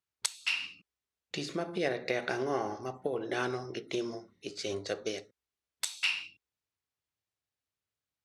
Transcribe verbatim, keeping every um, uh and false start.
Tic ma pire tek angö ma pol dano gitimo ï ceng cabit?